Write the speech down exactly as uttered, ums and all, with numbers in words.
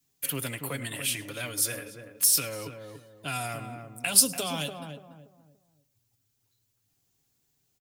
with an equipment issue, but that was it. So um, I also thought